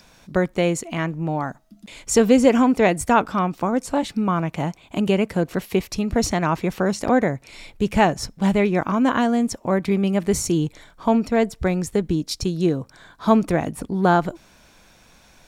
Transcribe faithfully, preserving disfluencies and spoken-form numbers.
birthdays, and more. So visit homethreads.com forward slash Monica and get a code for fifteen percent off your first order. Because whether you're on the islands or dreaming of the sea, Home Threads brings the beach to you. Home Threads, love